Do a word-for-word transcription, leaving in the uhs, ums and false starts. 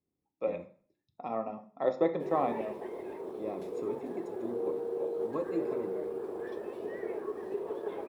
But yeah. I don't know. I respect him trying though. Yeah. So if he gets a three point, what they kind of